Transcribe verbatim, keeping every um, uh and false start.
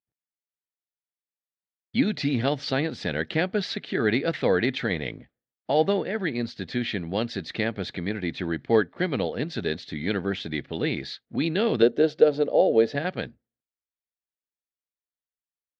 U T Health Science Center Campus Security Authority Training. Although every institution wants its campus community to report criminal incidents to university police, we know that this doesn't always happen.